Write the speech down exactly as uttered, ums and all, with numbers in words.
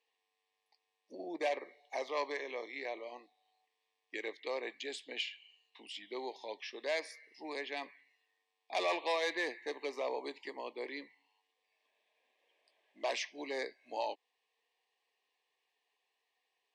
او در عذاب الهی الان گرفتار جسمش پوسیده و خاک شده است، روحش هم علال قاعده طبق ضوابطی که ما داریم مشغول معاقبت